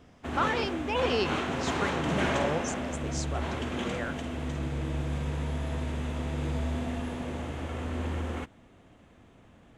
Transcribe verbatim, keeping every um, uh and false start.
Fine day! Screamed the gulls as they swept through the air.